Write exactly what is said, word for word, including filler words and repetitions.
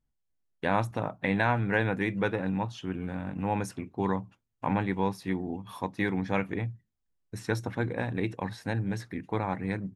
يعني يا اسطى اي نعم، ريال مدريد بدأ الماتش بال- ان هو ماسك الكورة وعمال يباصي وخطير ومش عارف ايه. بس يا اسطى فجأة لقيت ارسنال ماسك الكورة على الريال